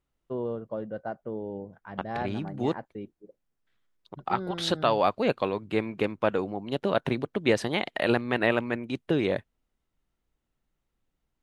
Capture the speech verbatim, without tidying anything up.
Tuh kalau di Dota tuh ada namanya Atribut. atribut. Aku setahu Hmm, aku ya kalau game-game pada umumnya tuh atribut tuh biasanya elemen-elemen gitu ya.